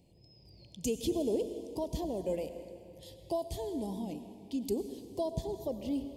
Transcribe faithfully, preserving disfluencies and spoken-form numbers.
দেখিবলৈ কঁঠালৰ দৰে, কঁঠাল নহয় কিন্তু কঁঠাল সদৃশ